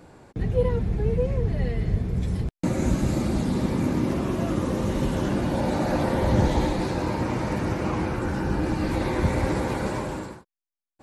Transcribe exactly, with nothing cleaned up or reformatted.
Look at how pretty it is.